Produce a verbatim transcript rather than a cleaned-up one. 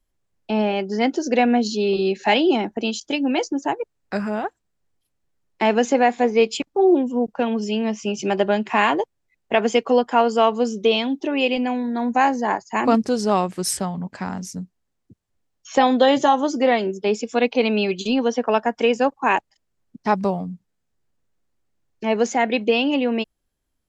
é, duzentas gramas de farinha, farinha de trigo mesmo, sabe? Aham. Aí você vai fazer tipo um vulcãozinho assim em cima da bancada, pra você colocar os ovos dentro e ele não, não vazar, sabe? Quantos ovos são, no caso? São dois ovos grandes, daí se for aquele miudinho, você coloca três ou quatro. Tá bom. Aí você abre bem ele o meio